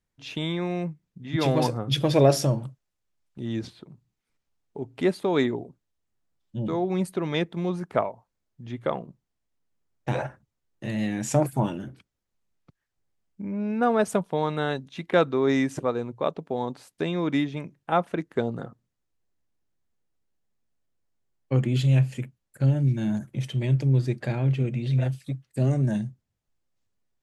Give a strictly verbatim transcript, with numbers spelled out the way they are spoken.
Tinho de De, conso- honra. de consolação. Isso. O que sou eu? Hum, Sou um instrumento musical. Dica um. tá. É, sanfona. Não é sanfona. Dica dois, valendo quatro pontos. Tem origem africana. Origem africana. Instrumento musical de origem africana.